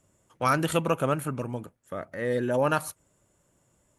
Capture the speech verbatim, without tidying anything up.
وعندي خبرة كمان في البرمجة، فلو انا